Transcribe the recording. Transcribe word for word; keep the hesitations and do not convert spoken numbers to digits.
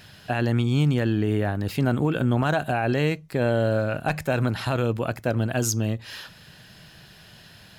إعلاميين يلي يعني فينا نقول أنه مرق عليك أكتر من حرب وأكتر من أزمة.